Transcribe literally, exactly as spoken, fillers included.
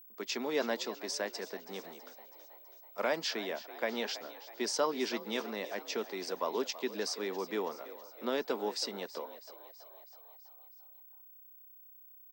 Почему я начал писать этот дневник? Раньше я, конечно, писал ежедневные отчеты из оболочки для своего биона, но это вовсе не то.